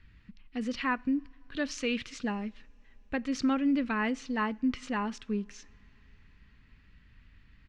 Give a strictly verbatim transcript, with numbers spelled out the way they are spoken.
as it happened, could have saved his life, but this modern device lightened his last weeks.